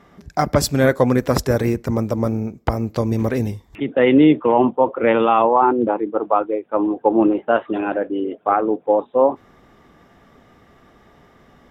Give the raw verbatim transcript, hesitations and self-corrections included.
Apa sebenarnya komunitas dari teman-teman Pantomimer ini? Kita ini kelompok relawan dari berbagai komunitas yang ada di Palu Poso.